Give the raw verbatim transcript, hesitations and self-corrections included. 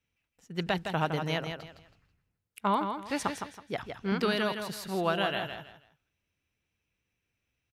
Så det är bättre att ha det neråt. Ja, det är sant. Ja. Mm. Då är det också svårare